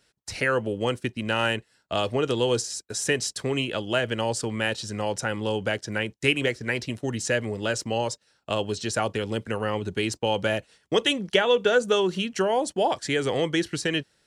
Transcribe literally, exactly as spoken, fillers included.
terrible one fifty-nine. Uh, one of the lowest since twenty eleven, also matches an all-time low back to ni- dating back to nineteen forty-seven when Les Moss uh, was just out there limping around with a baseball bat. One thing Gallo does, though, he draws walks. He has an on-base percentage